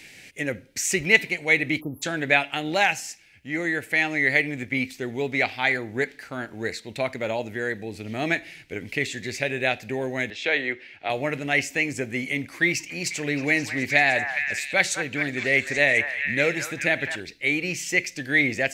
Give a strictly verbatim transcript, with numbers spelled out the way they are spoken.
in a significant way to be concerned about unless you or your family are heading to the beach. There will be a higher rip current risk. We'll talk about all the variables in a moment, but in case you're just headed out the door, I wanted to show you uh, one of the nice things of the increased easterly winds we've had, especially during the day today. Notice the temperatures, eighty-six degrees. That's